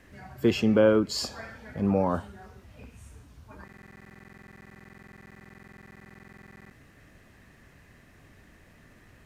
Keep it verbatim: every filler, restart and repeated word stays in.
fishing boats, and more.